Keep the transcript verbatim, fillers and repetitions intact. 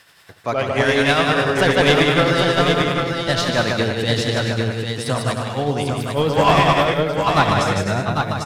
Fucking like, you know? It's like, maybe yeah, she got a good fish, she got a good fish. So I'm like, holy fuck. I'm not gonna say that. I'm not gonna say that.